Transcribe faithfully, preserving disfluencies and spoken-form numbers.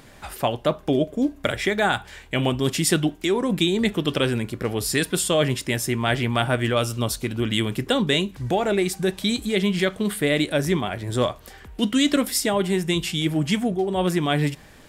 falta pouco pra chegar. É uma notícia do Eurogamer que eu tô trazendo aqui pra vocês, pessoal. A gente tem essa imagem maravilhosa do nosso querido Leon aqui também. Bora ler isso daqui e a gente já confere as imagens, ó. O Twitter oficial de Resident Evil divulgou novas imagens de